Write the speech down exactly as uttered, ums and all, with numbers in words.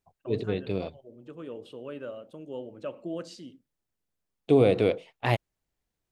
对对对我们就会有所谓的中国我们叫锅气。对对，哎。